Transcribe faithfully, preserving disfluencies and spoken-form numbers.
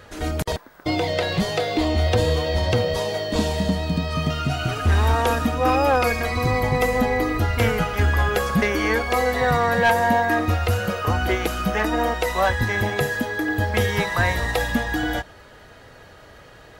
Watching being my